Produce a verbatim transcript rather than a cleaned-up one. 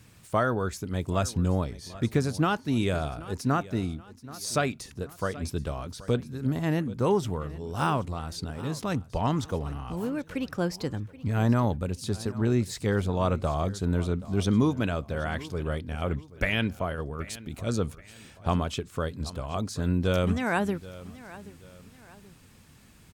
fireworks that make less noise, because it's not the uh, it's not the sight that frightens the dogs, but man, it, those were loud last night. It's like bombs going off. Well, we were pretty close to them. Yeah, I know, but it's just it really scares a lot of dogs, and there's a there's a movement out there actually right now to ban fireworks because of how much it frightens dogs, and, um, and there are other.